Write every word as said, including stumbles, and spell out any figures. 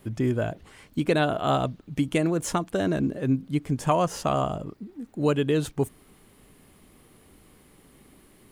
to do that. You going to uh, begin with something, and, and you can tell us uh, what it is before.